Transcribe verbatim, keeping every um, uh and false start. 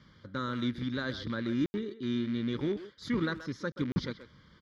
dans les villages malais et Nénéro sur l'axe cinq Mouchak.